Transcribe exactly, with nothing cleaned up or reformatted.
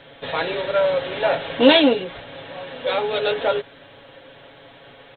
पानी वगैरह मिला? नहीं मिली। क्या हुआ, नल चालू